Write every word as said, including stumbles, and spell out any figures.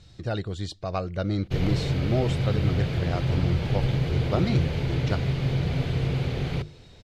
Italia così spavaldamente messi in mostra devono aver creato non pochi turbamenti, già.